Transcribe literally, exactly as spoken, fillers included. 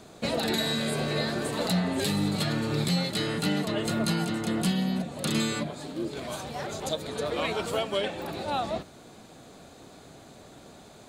Tough guitar. On the tramway. Oh.